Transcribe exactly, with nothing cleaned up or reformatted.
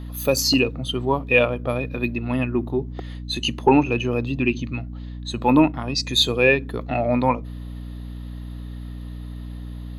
facile à concevoir et à réparer avec des moyens locaux, ce qui prolonge la durée de vie de l'équipement. Cependant, un risque serait qu'en rendant la